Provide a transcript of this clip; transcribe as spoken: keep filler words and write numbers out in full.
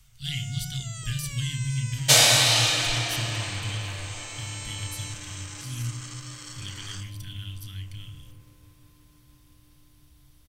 Hey, what's the best way we can do it? And they're gonna use that as like uh